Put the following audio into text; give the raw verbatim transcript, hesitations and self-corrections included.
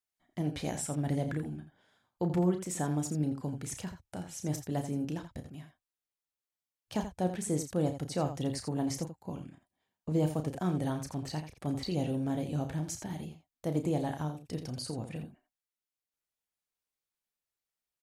en pjäs av Maria Blom, och bor tillsammans med min kompis Katta som jag spelat in Glappet med. Katta har precis börjat på Teaterhögskolan i Stockholm och vi har fått ett andrahandskontrakt på en trerummare i Abrahamsberg där vi delar allt utom sovrum.